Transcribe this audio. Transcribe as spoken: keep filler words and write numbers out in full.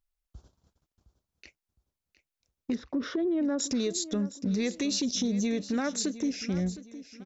искушение наследством две тысячи девятнадцатый фильм